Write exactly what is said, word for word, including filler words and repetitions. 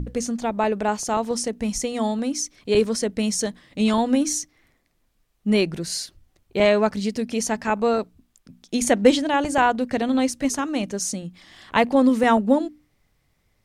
Você pensa no trabalho braçal, você pensa em homens, e aí você pensa em homens negros. E aí eu acredito que isso acaba... Isso é bem generalizado, querendo ou não, esse pensamento, assim. Aí quando vem algum